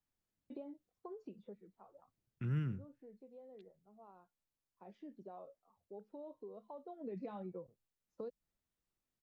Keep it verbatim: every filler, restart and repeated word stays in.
这边风景确实漂亮，只不嗯，过是这边的人的话，还是比较活泼和好动的这样一种。